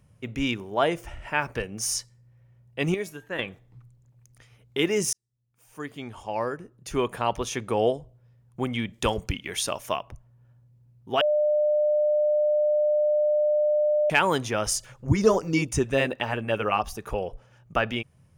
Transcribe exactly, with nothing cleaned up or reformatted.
It'd be life happens. And here's the thing. It is freaking hard to accomplish a goal when you don't beat yourself up. Life challenge us. We don't need to then add another obstacle by being